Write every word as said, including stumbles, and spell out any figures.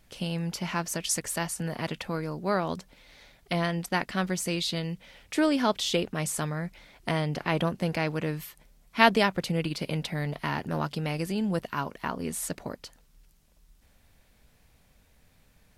came to have such success in the editorial world. And that conversation truly helped shape my summer, and I don't think I would have had the opportunity to intern at Milwaukee Magazine without Allie's support.